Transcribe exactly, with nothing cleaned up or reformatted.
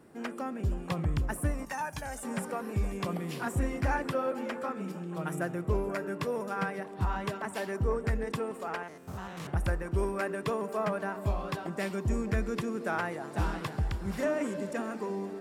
Coming, coming. I say that blessings coming, coming. I say that glory coming, coming. As I dey go, I dey go higher, higher. As I dey go, then they throw fire. As I dey go, I dey go further, further. If they go do, they go do tire, tire. We dey in the jungle.